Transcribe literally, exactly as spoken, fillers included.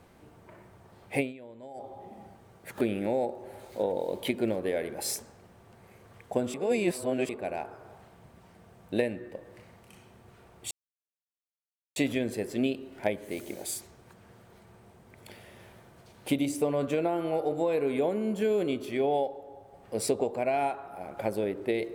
変容の福音を聞くのであります。今週どういうその日からレント四旬節に入っていきます。キリストの受難を覚えるよんじゅうにちをそこから数えて